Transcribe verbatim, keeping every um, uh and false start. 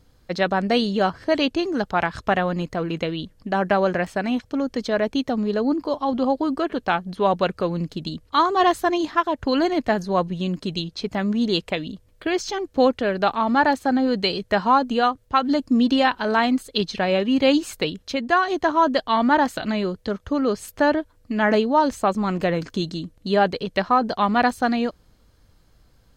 جابندۍ یا ښه ریټینګ لپاره خپرونې تولیدوي. دا ډول رسنۍ خپل تجارتي تمویلونکو او د هغوی ګټو ته ځواب ورکوونکي دي. عامه رسنۍ هغه ټولنې ته ځواب ویونکي دي چې تمویل یې کوي. کریسچن پورټر د عامه رسنیو د اتحاد یا پبلک میډیا الاینس اجرایوي رئیس دی چې دا اتحاد د عامه رسنیو تر ټولو ستر نړیوال سازمان ګڼل کیږي یا د اتحاد عامه رسنیو